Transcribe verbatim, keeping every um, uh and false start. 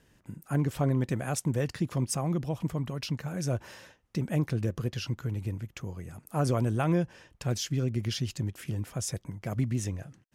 Angefangen mit dem Ersten Weltkrieg, vom Zaun gebrochen vom deutschen Kaiser, dem Enkel der britischen Königin Victoria. Also eine lange, teils schwierige Geschichte mit vielen Facetten. Gabi Biesinger.